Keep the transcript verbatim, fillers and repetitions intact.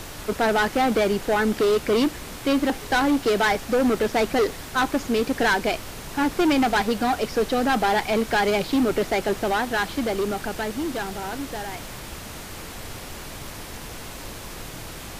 पर वाक़या dairy farm के करीब तेज रफ्तारी के बायस दो मोटरसाइकिल आपस में टकरा गए। हादसे में नवाही गांव एक सौ चौदह बारह एल का रिहायशी मोटरसाइकिल सवार राशिद अली मौका पर ही जान बहाक नजर आए।